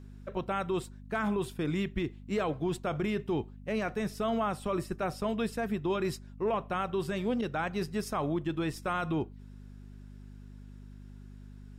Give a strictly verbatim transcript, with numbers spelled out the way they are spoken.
Deputados Carlos Felipe e Augusta Brito, em atenção à solicitação dos servidores lotados em unidades de saúde do Estado.